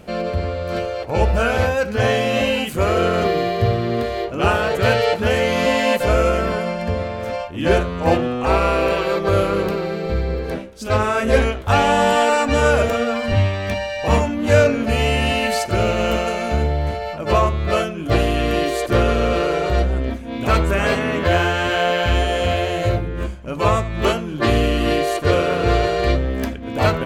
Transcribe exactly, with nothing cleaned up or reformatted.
Op het leven, laat het leven je omarmen. Sla je armen om je liefste, want mijn liefste, dat ben jij. Want mijn liefste, dat